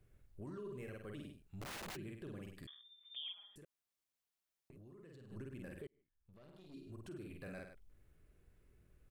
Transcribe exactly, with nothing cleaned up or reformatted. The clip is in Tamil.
உள்ளூர் நேரப்படி மூன்று எட்டு மணிக்கு ஒரு டஜன் உறுப்பினர்கள் வங்கியை முற்றுகையிட்டனர்.